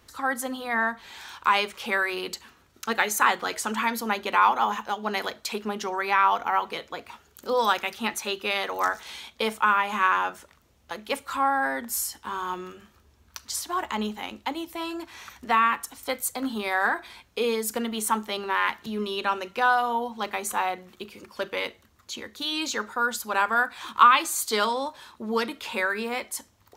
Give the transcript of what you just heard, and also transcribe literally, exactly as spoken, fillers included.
cards in here. I've carried, like I said, like sometimes when I get out, I'll when I like take my jewelry out, or I'll get like, oh, like I can't take it, or if I have uh, gift cards, um, just about anything. Anything that fits in here is going to be something that you need on the go. Like I said, you can clip it to your keys, your purse, whatever. I still would carry it